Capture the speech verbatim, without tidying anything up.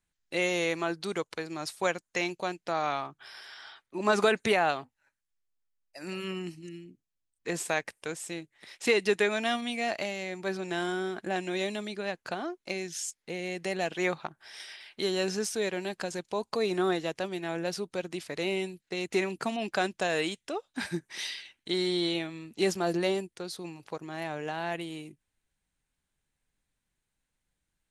eh, más duro, pues más fuerte en cuanto a más golpeado. Ujú, exacto, sí. Sí, yo tengo una amiga, eh, pues una, la novia de un amigo de acá es eh, de La Rioja y ellas estuvieron acá hace poco y no, ella también habla súper diferente, tiene un, como un cantadito y, mm, y es más lento su forma de hablar y